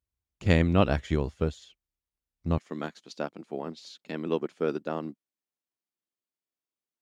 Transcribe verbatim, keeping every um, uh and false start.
came not actually all first, not from Max Verstappen for once, came a little bit further down